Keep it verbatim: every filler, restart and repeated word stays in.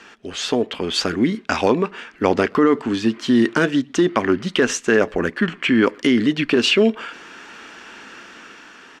au Centre Saint-Louis, à Rome, lors d'un colloque où vous étiez invité par le Dicaster pour la culture et l'éducation.